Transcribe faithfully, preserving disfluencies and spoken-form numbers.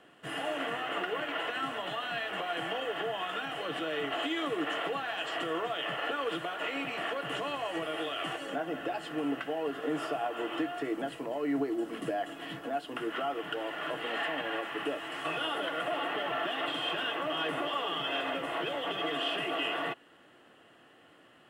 Home run right down the line by Mo Vaughn. That was a huge blast to right. That was about eighty foot tall when it left. And I think that's when the ball is inside will dictate, and that's when all your weight will be back, and that's when you'll drive the ball up in the tunnel or up the deck. Another up-and-back shot by Vaughn, and the building is shaking.